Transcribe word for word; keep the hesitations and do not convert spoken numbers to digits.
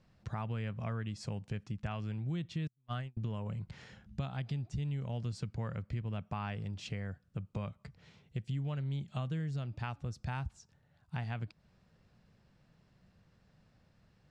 probably have already sold fifty thousand, which is mind blowing. But I continue all the support of people that buy and share the book. If you want to meet others on Pathless Paths, I have a